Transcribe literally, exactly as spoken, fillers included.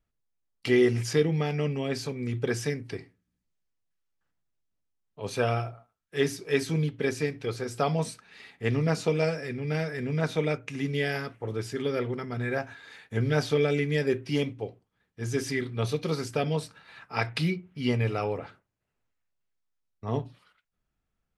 que el ser humano no es omnipresente. O sea, es, es unipresente. O sea, estamos en una sola, en una, en una sola línea, por decirlo de alguna manera, en una sola línea de tiempo. Es decir, nosotros estamos aquí y en el ahora, ¿no?